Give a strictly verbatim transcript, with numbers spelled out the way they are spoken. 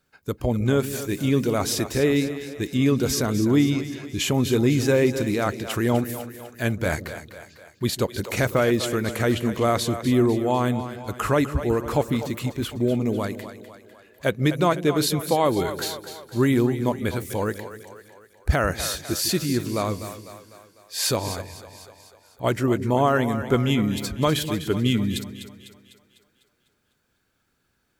the Pont Neuf, the Ile de la Cité, the Ile de Saint-Louis, the Champs-Élysées to the Arc de Triomphe, and back. We stopped at cafes for an occasional glass of beer or wine, a crepe or a coffee to keep us warm and awake. At midnight there were some fireworks, real, not metaphoric. Paris, the city of love. Sigh. I drew admiring and bemused, mostly bemused.